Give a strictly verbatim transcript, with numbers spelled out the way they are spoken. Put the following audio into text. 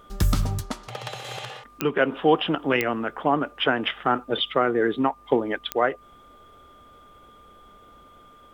Look, unfortunately, on the climate change front, Australia is not pulling its weight.